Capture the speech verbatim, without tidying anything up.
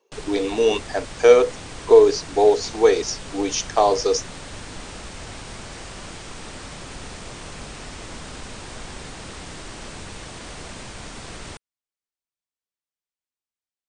between Moon and Earth goes both ways, which causes